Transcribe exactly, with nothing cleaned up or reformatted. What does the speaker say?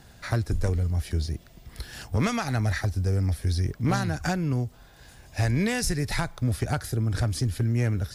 حالة الدولة المافيوزية. وما معنى مرحلة الدولة المافيوزية؟ معنى أنه هالناس اللي يتحكموا في أكثر من خمسين بالمئة من